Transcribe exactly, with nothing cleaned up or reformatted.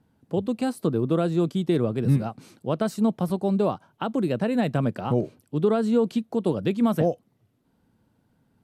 ポッドキャストでウドラジを聞いているわけですが、うん、私のパソコンではアプリが足りないためかウドラジを聞くことができません。